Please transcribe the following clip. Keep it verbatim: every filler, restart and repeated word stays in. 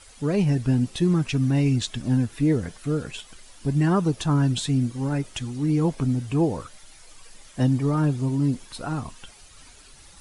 Ray had been too much amazed to interfere at first, but now the time seemed right to reopen the door and drive the lynx out.